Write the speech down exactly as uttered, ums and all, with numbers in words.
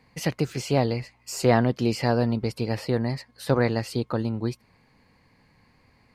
Las inteligencias artificiales se han utilizado en investigaciones sobre la psicolingüística.